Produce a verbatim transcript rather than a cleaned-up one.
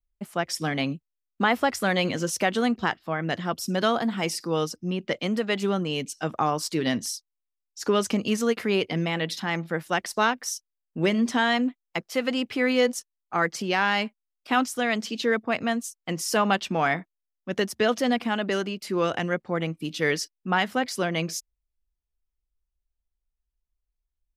MyFlexLearning. MyFlexLearning is a scheduling platform that helps middle and high schools meet the individual needs of all students. Schools can easily create and manage time for flex blocks, win time, activity periods, R T I, counselor and teacher appointments, and so much more. With its built-in accountability tool and reporting features, MyFlexLearning